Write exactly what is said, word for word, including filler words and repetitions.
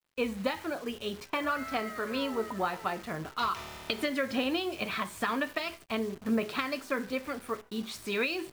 is definitely a ten on ten for me with Wi-Fi turned off. It's entertaining, it has sound effects, and the mechanics are different for each series.